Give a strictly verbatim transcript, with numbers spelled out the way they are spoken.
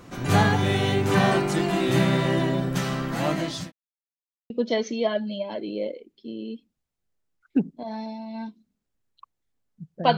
कुछ ऐसी याद नहीं आ रही है कि आ,